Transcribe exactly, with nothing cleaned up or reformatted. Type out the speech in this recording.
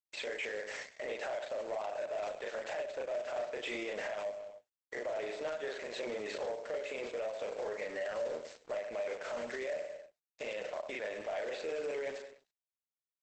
researcher, and he talks a lot about different types of autophagy and how your body is not just consuming these old proteins, but also organelles like mitochondria and even viruses that are in